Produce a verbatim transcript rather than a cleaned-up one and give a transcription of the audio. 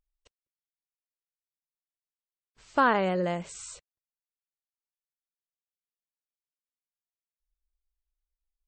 Fireless.